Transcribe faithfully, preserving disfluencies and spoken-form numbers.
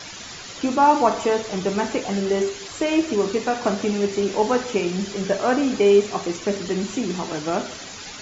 Cuba watchers and domestic analysts say he will prefer continuity over change in the early days of his presidency, however.